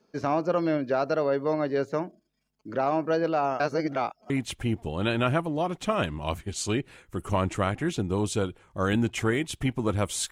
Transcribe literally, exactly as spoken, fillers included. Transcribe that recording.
ఈ సంవత్సరం మేము జాతర వైభవంగా చేస్తాం. గ్రామ ప్రజల trades people, and, and I have a lot of time, obviously, for contractors and those that are in the trades, people that have